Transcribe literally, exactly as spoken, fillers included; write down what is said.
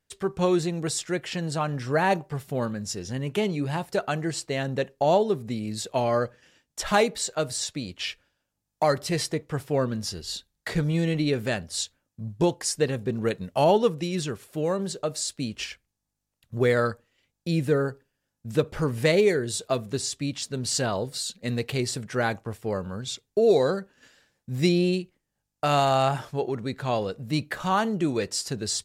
proposing restrictions on drag performances. And again, you have to understand that all of these are types of speech: artistic performances, community events, books that have been written. All of these are forms of speech where either the purveyors of the speech themselves, in the case of drag performers, or the, uh, what would we call it? The conduits to the speech